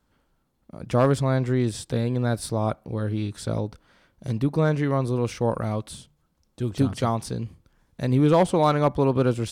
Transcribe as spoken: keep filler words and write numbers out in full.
Uh, Jarvis Landry is staying in that slot where he excelled. And Duke Landry runs little short routes. Duke, Duke Johnson. Johnson. And he was also lining up a little bit as